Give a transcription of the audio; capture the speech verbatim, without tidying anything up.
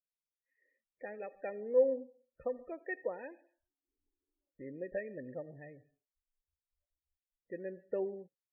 Càng đọc càng ngu, không có kết quả, thì mới thấy mình không hay. Cho nên tu